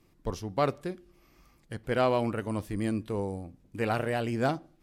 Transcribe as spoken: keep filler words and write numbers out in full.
por su parte, esperaba un reconocimiento de la realidad